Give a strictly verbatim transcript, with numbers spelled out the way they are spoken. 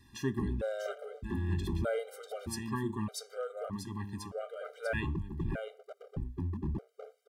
triggering, triggering, just playing for one program, some programs, go back into play, play.